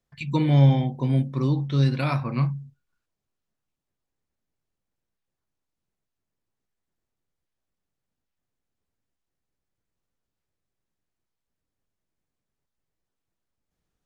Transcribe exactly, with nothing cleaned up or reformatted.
aquí como, como un producto de trabajo, ¿no?